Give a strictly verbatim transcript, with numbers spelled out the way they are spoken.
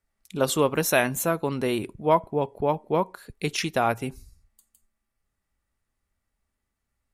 la sua presenza con dei "wok wok wok wok" eccitati.